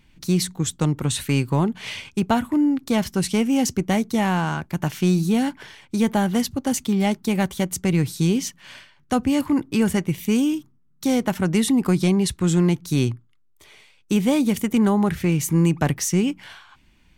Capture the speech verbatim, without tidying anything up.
κύσκους των προσφύγων, υπάρχουν και αυτοσχέδια σπιτάκια καταφύγια για τα αδέσποτα σκυλιά και γατιά της περιοχής, τα οποία έχουν υιοθετηθεί και τα φροντίζουν οι οικογένειες που ζουν εκεί. Η ιδέα για αυτή την όμορφη συνύπαρξη